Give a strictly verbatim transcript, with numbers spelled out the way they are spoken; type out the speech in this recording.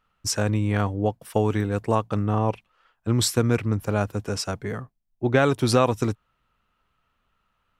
إنسانية ووقف فوري لإطلاق النار المستمر من ثلاثة أسابيع. وقالت وزارة